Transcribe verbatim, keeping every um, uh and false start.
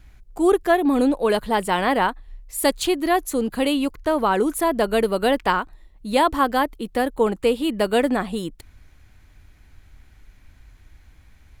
कूरकर म्हणून ओळखला जाणारा सच्छिद्र चुनखडीयुक्त वाळूचा दगड वगळता या भागात इतर कोणतेही दगड नाहीत.